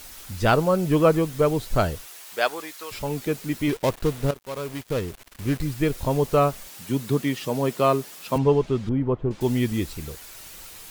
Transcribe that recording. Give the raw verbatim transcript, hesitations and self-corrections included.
German যোগাযোগ ব্যবস্থায় ব্যবহৃত সংকেতলিপির অর্থোদ্ধার করার বিষয়ে ব্রিটিশদের ক্ষমতা যুদ্ধটির সময়কাল সম্ভবত দুই বছর কমিয়ে দিয়েছিল।